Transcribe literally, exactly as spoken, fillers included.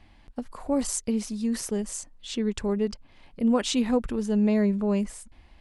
"Of course it is useless," she retorted, in what she hoped was a merry voice.